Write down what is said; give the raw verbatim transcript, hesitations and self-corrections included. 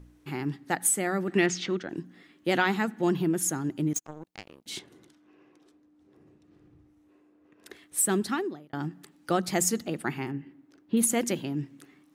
that Sarah would nurse children, yet I have borne him a son in his old age." Sometime later, God tested Abraham. He said to him,